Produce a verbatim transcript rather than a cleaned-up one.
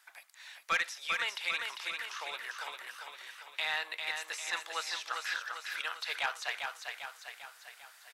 But it's you but maintaining it's complete control of your company, and, and it's the simplest structure if you don't take outside, outside, outside, outside, outside.